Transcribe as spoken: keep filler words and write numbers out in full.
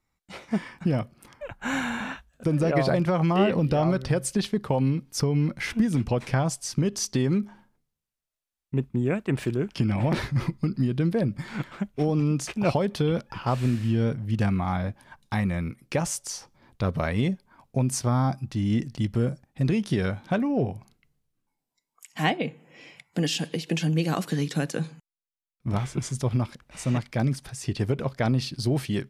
Ja. Dann sage ja. ich einfach mal und damit ja. herzlich willkommen zum Spielsen-Podcast mit dem Mit mir, dem Philipp. Genau, und mir, dem Ben. Und genau. heute haben wir wieder mal einen Gast dabei, und zwar die liebe Henrike. Hallo. Hi, ich bin schon, ich bin schon mega aufgeregt heute. Was? Es ist doch noch, ist doch noch gar nichts passiert. Hier wird auch gar nicht so viel